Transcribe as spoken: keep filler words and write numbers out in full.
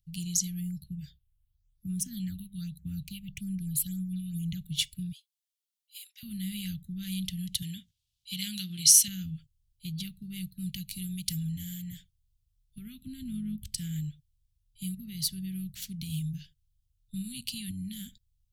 Lugirize lw'enkuba. Omusana nagwo gwakwaka ebitundu nsanvu mu mwenda ku kikumi. Empewo nayo yakubaayo entonotono era nga buli ssaawa ejja kuba ekunta kilomita munaana. Olwokuna n'olwokutaano enkuba esuubirwa okufudemba. Mu wiiki yonna